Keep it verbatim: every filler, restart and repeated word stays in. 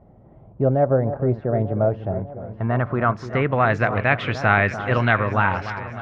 you'll never increase your range of motion. And then if we don't stabilize that with exercise, it'll never last.